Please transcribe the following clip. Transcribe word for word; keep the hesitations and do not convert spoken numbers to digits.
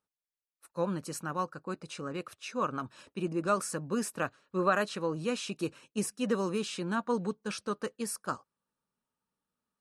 В комнате сновал какой-то человек в черном, передвигался быстро, выворачивал ящики и скидывал вещи на пол, будто что-то искал.